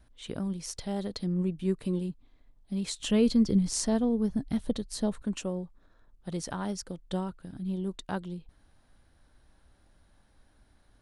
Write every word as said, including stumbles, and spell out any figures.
She only stared at him rebukingly, and he straightened in his saddle with an effort at self-control, but his eyes got darker and he looked ugly.